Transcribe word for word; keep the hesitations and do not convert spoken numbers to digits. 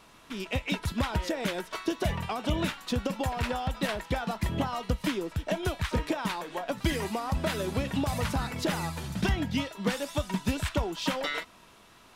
And it's my chance to take Angelique to the barnyard dance. Gotta plow the fields and milk the cow and fill my belly with mama's hot chow. Then get ready for the disco show.